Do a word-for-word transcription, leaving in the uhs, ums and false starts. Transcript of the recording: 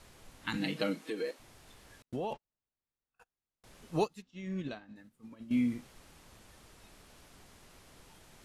and they don't do it. What? What did you learn then from when you